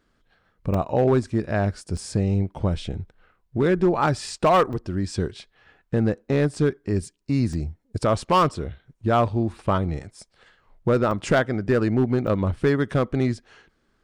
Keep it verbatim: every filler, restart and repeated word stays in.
But I always get asked the same question. Where do I start with the research? And the answer is easy. It's our sponsor, Yahoo Finance. Whether I'm tracking the daily movement of my favorite companies,